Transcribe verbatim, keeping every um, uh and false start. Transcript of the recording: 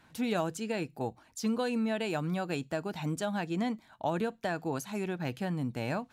둘 여지가 있고 증거인멸의 염려가 있다고 단정하기는 어렵다고 사유를 밝혔는데요.